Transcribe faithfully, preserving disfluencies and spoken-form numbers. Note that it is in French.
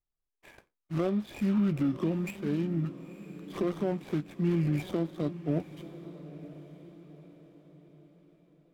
vingt-six rue de Gamsheim, soixante-sept mille huit cent cinquante